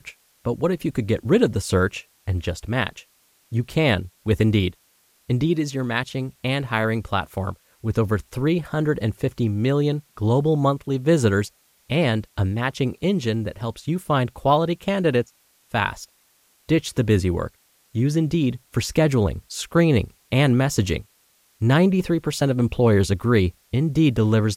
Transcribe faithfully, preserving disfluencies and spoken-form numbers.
search. But what if you could get rid of the search and just match? You can with Indeed. Indeed is your matching and hiring platform with over three hundred fifty million global monthly visitors and a matching engine that helps you find quality candidates fast. Ditch the busy work. Use Indeed for scheduling, screening, and messaging. ninety-three percent of employers agree Indeed delivers